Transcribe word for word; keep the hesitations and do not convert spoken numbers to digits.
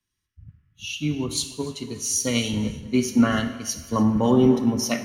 She was quoted as saying, "This man is a flamboyant homosexual."